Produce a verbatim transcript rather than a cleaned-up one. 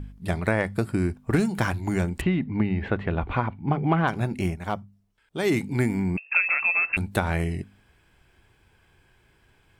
อย่างแรกก็คือเรื่องการเมืองที่มีเสถียรภาพมากๆนั่นเองนะครับและอีกหนึ่งสนใจ